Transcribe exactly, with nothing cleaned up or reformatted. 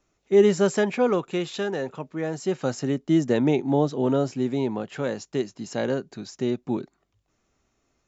It is a central location and comprehensive facilities that make most owners living in mature estates decided to stay put.